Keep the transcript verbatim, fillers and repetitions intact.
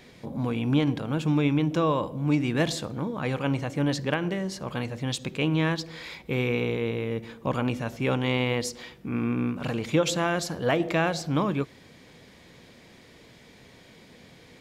movimiento, ¿no? Es un movimiento muy diverso, ¿no? Hay organizaciones grandes, organizaciones pequeñas, eh, organizaciones mmm, religiosas, laicas, ¿no? Yo